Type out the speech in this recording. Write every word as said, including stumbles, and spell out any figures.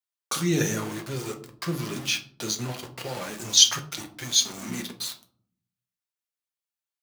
Clear, however, that the privilege does not apply in strictly personal matters.